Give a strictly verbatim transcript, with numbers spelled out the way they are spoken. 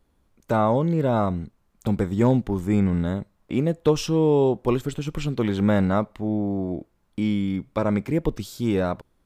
τα όνειρα των παιδιών που δίνουν είναι τόσο, πολλές φορές τόσο προσανατολισμένα που η παραμικρή αποτυχία